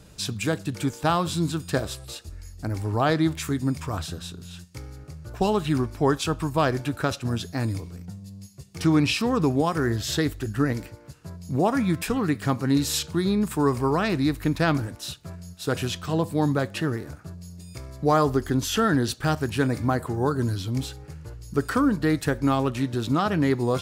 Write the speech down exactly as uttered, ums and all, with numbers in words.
subjected to thousands of tests and a variety of treatment processes. Quality reports are provided to customers annually. To ensure the water is safe to drink, water utility companies screen for a variety of contaminants, such as coliform bacteria. While the concern is pathogenic microorganisms, the current-day technology does not enable us